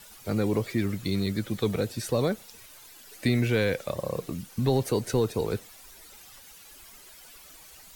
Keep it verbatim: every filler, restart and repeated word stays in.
na neurochirurgii niekde tuto v Bratislave. S tým, že uh, bolo cel, celé telo